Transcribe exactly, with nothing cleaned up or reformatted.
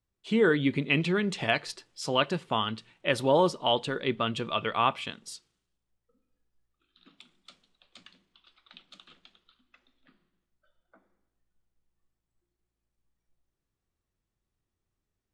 Here you can enter in text, select a font, as well as alter a bunch of other options.